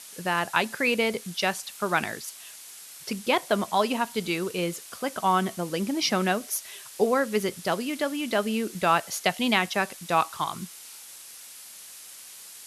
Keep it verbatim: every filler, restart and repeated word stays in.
that I created just for runners. To get them, all you have to do is click on the link in the show notes or visit w w w dot stephanie natchuk dot com.